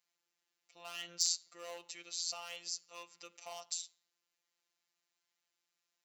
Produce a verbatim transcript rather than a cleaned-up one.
Plants grow to the size of the pot.